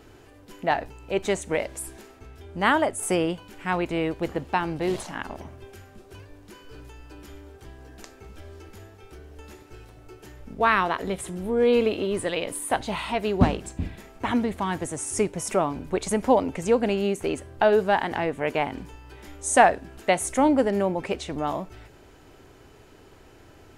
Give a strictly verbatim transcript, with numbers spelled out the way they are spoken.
No, it just rips. Now let's see how we do with the bamboo towel. Wow, that lifts really easily. It's such a heavy weight. Bamboo fibers are super strong, which is important because you're going to use these over and over again. So they're stronger than normal kitchen roll.